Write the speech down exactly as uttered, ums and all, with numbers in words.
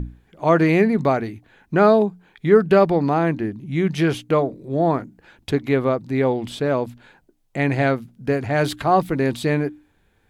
or to anybody. No, you're double-minded. You just don't want to give up the old self and have that has confidence in it